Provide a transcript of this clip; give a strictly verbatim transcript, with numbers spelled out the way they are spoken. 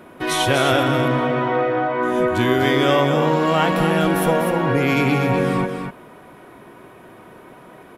Doing all I can for me.